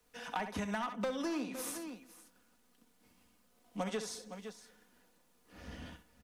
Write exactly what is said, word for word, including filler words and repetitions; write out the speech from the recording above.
I cannot believe. Let me just, let me just